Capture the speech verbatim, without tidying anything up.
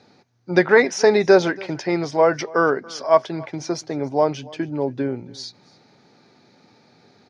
The Great Sandy Desert contains large ergs, often consisting of longitudinal dunes.